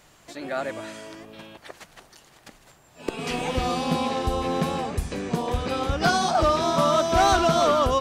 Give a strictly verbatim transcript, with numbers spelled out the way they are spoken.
芯があれば。